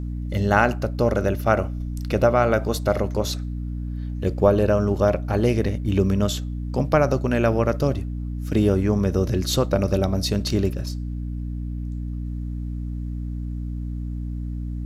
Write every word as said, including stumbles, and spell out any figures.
en la alta torre del faro que daba a la costa rocosa, el cual era un lugar alegre y luminoso comparado con el laboratorio frío y húmedo del sótano de la mansión Chiligas.